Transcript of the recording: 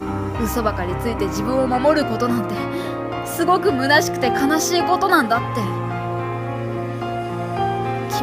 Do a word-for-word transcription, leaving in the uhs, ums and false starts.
嘘ばかりついて自分を守ることなんてすごく虚しくて悲しいことなんだって。